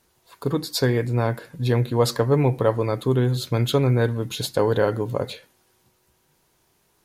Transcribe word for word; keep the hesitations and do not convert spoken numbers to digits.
"Wkrótce jednak, dzięki łaskawemu prawu natury, zmęczone nerwy przestały reagować."